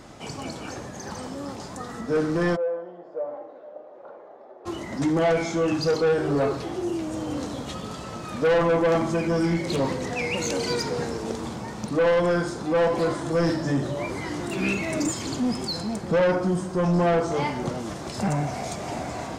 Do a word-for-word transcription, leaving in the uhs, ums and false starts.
Dell'Eva Elisa, Di Marcio Isabella, Donovan Federico, Flores Lopez Freddi, Fortus Tommaso,